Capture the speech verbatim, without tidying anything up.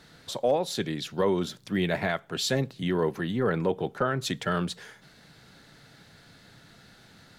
So all cities rose three point five percent year over year in local currency terms.